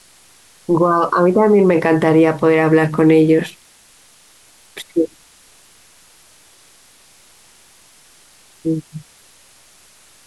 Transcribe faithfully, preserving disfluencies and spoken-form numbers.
Guau, a mí también me encantaría poder hablar con ellos. Sí.